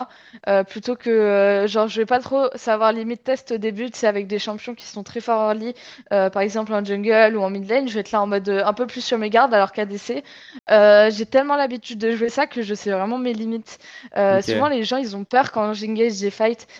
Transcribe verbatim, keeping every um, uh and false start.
euh, plutôt que euh, genre je vais pas trop savoir limite test au début, c'est avec des champions qui sont très forts early, euh, par exemple en jungle ou en mid lane, je vais être là en mode euh, un peu plus sur mes gardes, alors qu'A D C, euh, j'ai tellement l'habitude de jouer ça que je sais vraiment mes limites. Euh, okay. Souvent les gens ils ont peur quand j'engage des fights